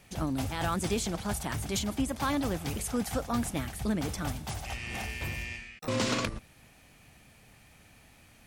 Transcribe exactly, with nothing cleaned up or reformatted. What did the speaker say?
Only. Add-ons, additional plus tax. Additional fees apply on delivery. Excludes foot-long snacks. Limited time.